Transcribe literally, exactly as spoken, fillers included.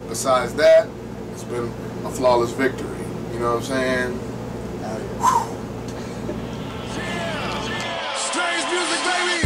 Besides that, it's been a flawless victory. You know what I'm saying? Oh, yeah. Strange music, baby!